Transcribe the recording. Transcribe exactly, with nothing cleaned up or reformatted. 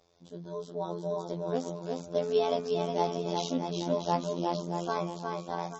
To those who almost embrace the reality that they should be no vaccinations.